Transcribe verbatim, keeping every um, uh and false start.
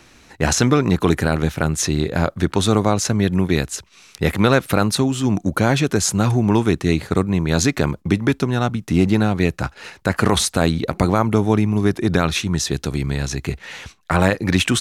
Já jsem byl několikrát ve Francii a vypozoroval jsem jednu věc. Jakmile Francouzům ukážete snahu mluvit jejich rodným jazykem, byť by to měla být jediná věta, tak roztají a pak vám dovolí mluvit i dalšími světovými jazyky. Ale když tu